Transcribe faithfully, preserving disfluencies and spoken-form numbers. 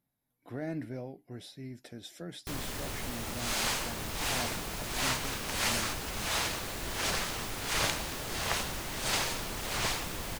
Granville received his first instruction in drawing from his father, a painter and illustrator.